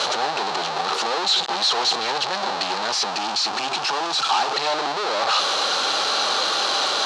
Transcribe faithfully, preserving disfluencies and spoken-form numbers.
Firm delivers workflows, resource management, D M S and D H C P controls, I P A M, and more.